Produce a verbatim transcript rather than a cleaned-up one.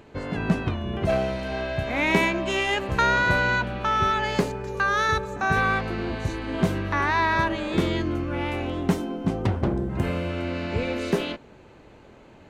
and give up all his comfort and sleep out in the rain. If she